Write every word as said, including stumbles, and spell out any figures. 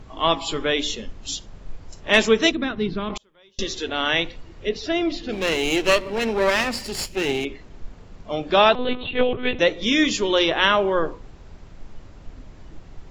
observations. As we think about these observations tonight, it seems to me that when we're asked to speak on godly children, that usually our